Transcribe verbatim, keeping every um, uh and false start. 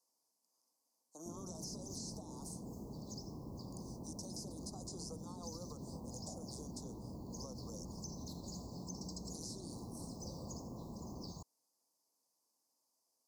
And remember that same staff, he takes it and touches the Nile River, and it turns into blood red. You see,